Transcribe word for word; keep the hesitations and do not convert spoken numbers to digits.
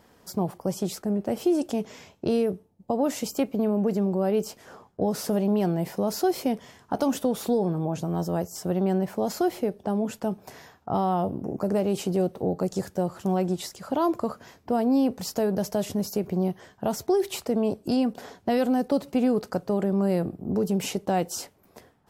основ классической метафизики, и по большей степени мы будем говорить о современной философии, о том, что условно можно назвать современной философией, потому что когда речь идет о каких-то хронологических рамках, то они предстают в достаточной степени расплывчатыми. И, наверное, тот период, который мы будем считать